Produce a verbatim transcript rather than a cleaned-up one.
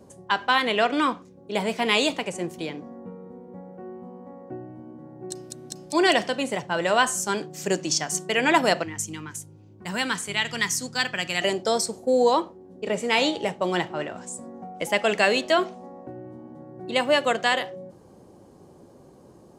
Apagan el horno y las dejan ahí hasta que se enfríen. Uno de los toppings de las pavlovas son frutillas, pero no las voy a poner así nomás. Las voy a macerar con azúcar para que larguen todo su jugo y recién ahí las pongo en las pavlovas. Le saco el cabito y las voy a cortar